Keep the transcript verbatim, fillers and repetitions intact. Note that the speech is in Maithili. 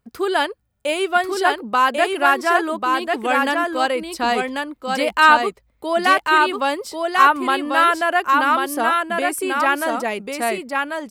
थुलन एहि वंशक बादक राजा लोकनिक वर्णन करैत छथि जे आब कोलाथिरी वंश आ मन्नानरक नामसँ बेसी जानल जाइत छथि।